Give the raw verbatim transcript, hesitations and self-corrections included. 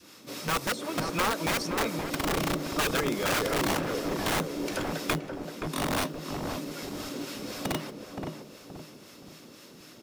Now this one's not nesting. Oh, there you go.